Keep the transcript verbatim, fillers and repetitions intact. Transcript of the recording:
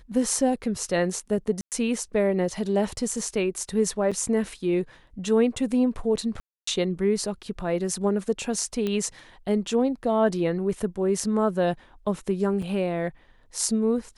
The circumstance that the deceased baronet had left his estates to his wife's nephew, joined to the important position Bruce occupied as one of the trustees and joint guardian with the boy's mother of the young heir, smoothed